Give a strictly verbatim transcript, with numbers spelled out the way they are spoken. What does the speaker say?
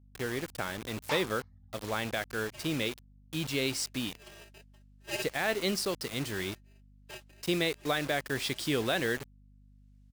period of time in favor of linebacker teammate E J Speed. To add insult to injury, teammate linebacker Shaquille Leonard